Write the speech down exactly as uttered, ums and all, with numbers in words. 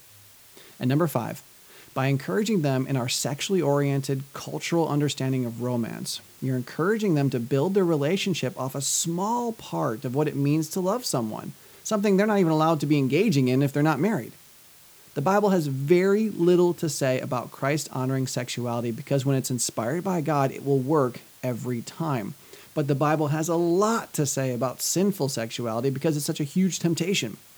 And number five, by encouraging them in our sexually oriented cultural understanding of romance, you're encouraging them to build their relationship off a small part of what it means to love someone, something they're not even allowed to be engaging in if they're not married. The Bible has very little to say about Christ-honoring sexuality because when it's inspired by God, it will work every time. But the Bible has a lot to say about sinful sexuality because it's such a huge temptation.